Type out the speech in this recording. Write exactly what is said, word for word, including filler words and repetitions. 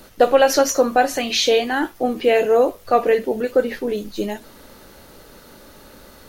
Dopo la sua scomparsa in scena, un Pierrot copre il pubblico di fuliggine.